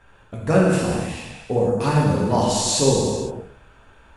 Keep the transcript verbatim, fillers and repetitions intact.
A gunfight, or I'm a lost soul.